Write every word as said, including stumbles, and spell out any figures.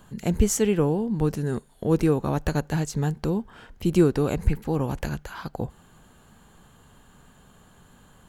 엠피쓰리로 모든 오디오가 왔다 갔다 하지만 또 비디오도 엠피포로 왔다 갔다 하고